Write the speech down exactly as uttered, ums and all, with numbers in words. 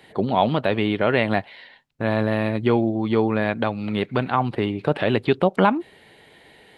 cũng ổn mà, tại vì rõ ràng là là, là dù dù là đồng nghiệp bên ông thì có thể là chưa tốt lắm,